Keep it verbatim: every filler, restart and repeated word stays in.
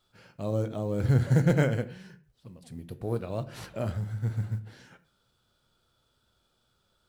Ale, ale som si mi to povedala.